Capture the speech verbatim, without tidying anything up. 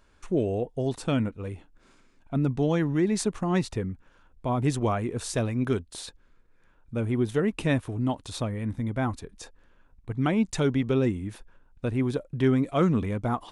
swore alternately, and the boy really surprised him by his way of selling goods, though he was very careful not to say anything about it, but made Toby believe that he was doing only about